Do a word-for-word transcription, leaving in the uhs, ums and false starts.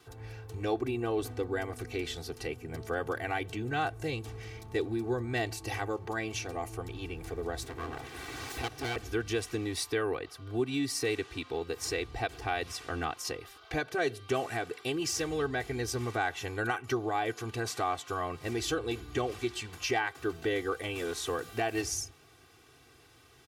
Nobody knows the ramifications of taking them forever, and I do not think that we were meant to have our brain shut off from eating for the rest of our life. Peptides, they're just the new steroids. What do you say to people that say peptides are not safe? Peptides don't have any similar mechanism of action. They're not derived from testosterone, and they certainly don't get you jacked or big or any of the sort. That is